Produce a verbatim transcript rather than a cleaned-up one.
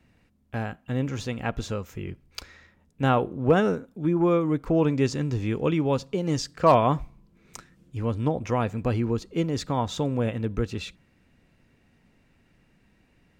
uh, an interesting episode for you. Now, when we were recording this interview, Ollie was in his car. He was not driving, but he was in his car somewhere in the British